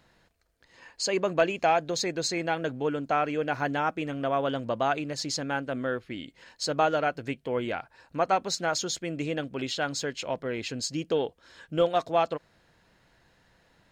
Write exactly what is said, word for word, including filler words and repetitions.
Sa ibang balita, dose-dose na ang nagboluntaryo na hanapin ang nawawalang babae na si Samantha Murphy sa Ballarat, Victoria, matapos na suspindihin ng pulisya ang search operations dito. Noong Akwatro